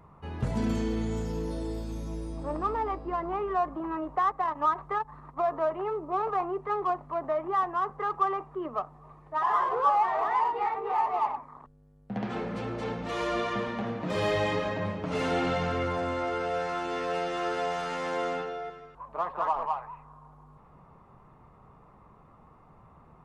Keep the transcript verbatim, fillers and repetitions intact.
În numele pionierilor din unitatea noastră, vă dorim bun venit în gospodăria noastră colectivă. Salut, pioniere! Dragi tovarăși,